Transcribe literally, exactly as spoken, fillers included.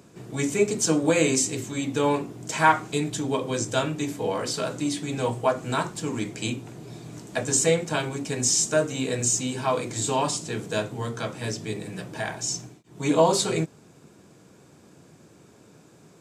we think it's a waste if we don't tap into what was done before, so at least we know what not to repeat. At the same time, we can study and see how exhaustive that workup has been in the past. We also